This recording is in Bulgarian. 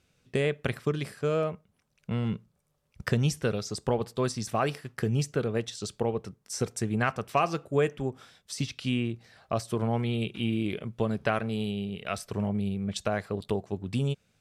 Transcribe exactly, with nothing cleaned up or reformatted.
те прехвърлиха м- канистъра с пробата, т.е. извадиха канистъра вече с пробата, сърцевината. Това, за което всички астрономи и планетарни астрономи мечтаяха от толкова години.